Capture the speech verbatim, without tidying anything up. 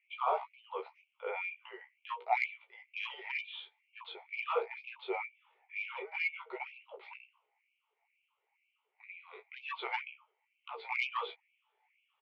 Ja, tuurlijk. Eh, nu, dat ei nu heel heet is, dat zijn wielen en dat ze hele eieren kunnen opvliegen. Weet je wat ze weten? Dat is niet was.